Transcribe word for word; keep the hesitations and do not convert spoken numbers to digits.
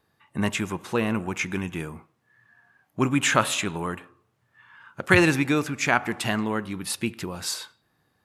and that you have a plan of what you're going to do. Would we trust you, Lord? I pray that as we go through chapter ten, Lord, you would speak to us.